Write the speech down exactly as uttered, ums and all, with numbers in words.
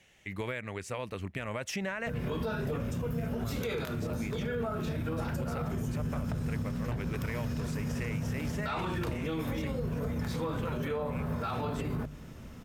Il governo questa volta sul piano vaccinale. tre quattro nove due tre otto sei sei sei sei.